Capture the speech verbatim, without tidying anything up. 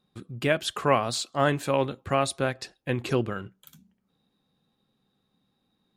Gepps Cross, Einfeld, Prospect, and Kilburn.